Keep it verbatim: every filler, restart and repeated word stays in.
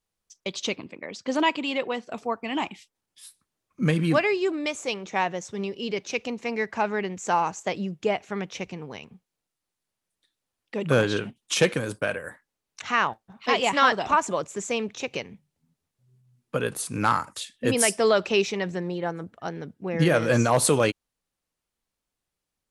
it's chicken fingers, because then I could eat it with a fork and a knife. Maybe. What are you missing, Travis, when you eat a chicken finger covered in sauce that you get from a chicken wing? Good the, question. The chicken is better. How? How it's yeah, not how, possible. It's the same chicken. But it's not. You it's, mean like the location of the meat on the on the where? Yeah, it is. And also like